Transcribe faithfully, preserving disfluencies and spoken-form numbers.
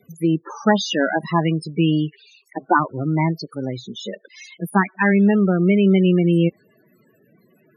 the pressure of having to be about romantic relationship. In fact, I remember many, many, many years